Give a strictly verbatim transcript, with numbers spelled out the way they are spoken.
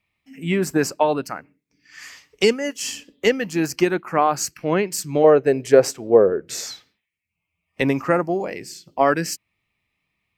use this all the time. Image, images get across points more than just words in incredible ways. Artists